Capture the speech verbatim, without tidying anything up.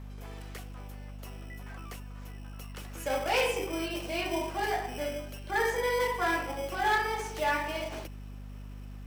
So basically, they will put the person in the front will put on this jacket,